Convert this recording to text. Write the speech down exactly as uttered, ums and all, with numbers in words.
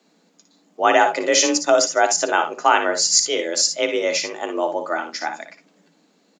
Whiteout conditions pose threats to mountain climbers, skiers, aviation, and mobile ground traffic.